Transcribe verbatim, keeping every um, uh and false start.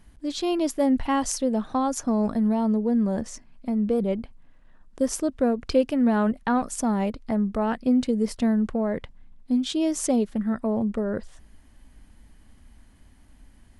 The chain is then passed through the hawse hole and round the windlass, and bitted; the slip rope taken round outside and brought into the stern port, and she is safe in her old berth.